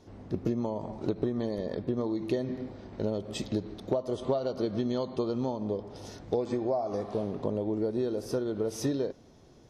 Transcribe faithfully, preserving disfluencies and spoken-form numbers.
Il primo, le prime, il primo weekend erano le quattro squadre tra i primi otto del mondo, oggi uguale con, con la Bulgaria, la Serbia e il Brasile.